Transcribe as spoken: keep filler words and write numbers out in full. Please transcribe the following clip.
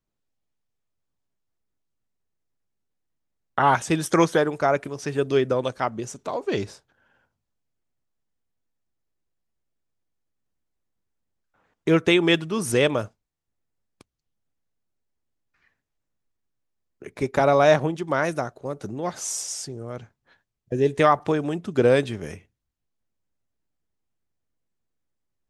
Ah, se eles trouxerem um cara que não seja doidão da cabeça, talvez. Eu tenho medo do Zema. Que cara lá é ruim demais da conta. Nossa senhora. Mas ele tem um apoio muito grande, velho.